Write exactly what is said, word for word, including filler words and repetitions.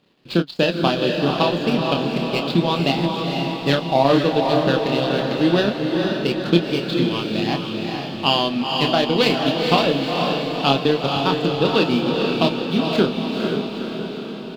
The church says violate your policy, but we can get you on that. There are religious paraphernalia everywhere. They could get you on that. Um, and by the way, because uh, there's a possibility of future